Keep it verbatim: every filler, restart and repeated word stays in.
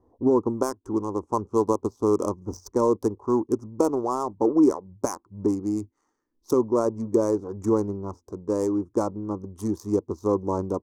Welcome back to another fun-filled episode of The Skeleton Crew. It's been a while, but we are back, baby. So glad you guys are joining us today. We've got another juicy episode lined up